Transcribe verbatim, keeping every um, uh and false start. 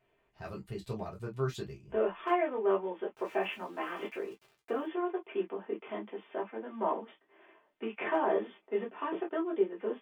haven't faced a lot of adversity. The higher the levels of professional mastery, those are the people who tend to suffer the most, because there's a possibility that those